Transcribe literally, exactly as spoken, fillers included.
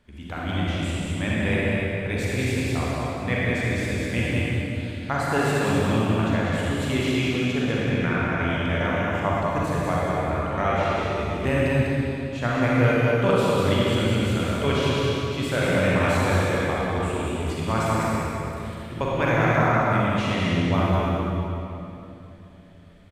Vitamine și suplimente prescrise sau neprescrise medii. Astăzi continuăm în acea discuție și începem prin a reitera un fapt cât se poate natural și evident, și anume că toți dorim să fim sănătoși și să rămânem astfel pe parcursul vieții noastre. După cum relata Emil Oameni